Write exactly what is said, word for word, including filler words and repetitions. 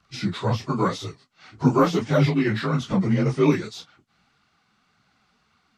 You should trust Progressive. Progressive Casualty Insurance Company and Affiliates.